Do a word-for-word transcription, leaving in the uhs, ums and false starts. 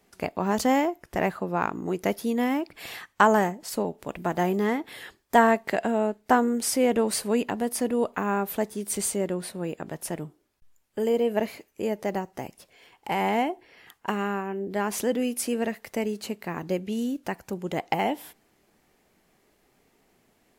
ohaře, které chová můj tatínek, ale jsou podbadajné, tak uh, tam si jedou svoji abecedu a fletíci si jedou svoji abecedu. Liry vrch je teda teď E a následující vrch, který čeká Debí, tak to bude F.